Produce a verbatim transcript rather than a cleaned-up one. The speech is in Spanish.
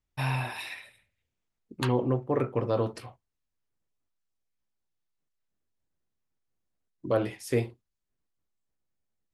Ah, no, no puedo recordar otro. Vale, sí.